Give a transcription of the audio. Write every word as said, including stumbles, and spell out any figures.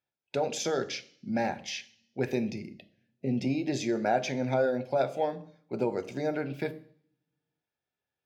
Don't search, match with Indeed. Indeed is your matching and hiring platform with over three hundred fifty